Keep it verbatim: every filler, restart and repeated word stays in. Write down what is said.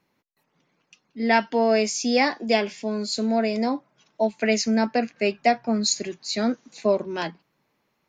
La poesía de Alfonso Moreno ofrece una perfecta construcción formal.